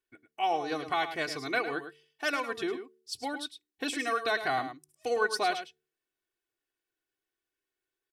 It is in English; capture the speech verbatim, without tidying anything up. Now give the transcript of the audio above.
all the other podcasts on the network, head over to sports history network dot com forward slash